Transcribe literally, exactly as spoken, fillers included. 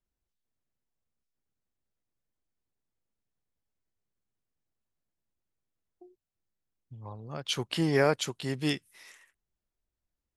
Vallahi çok iyi ya. Çok iyi bir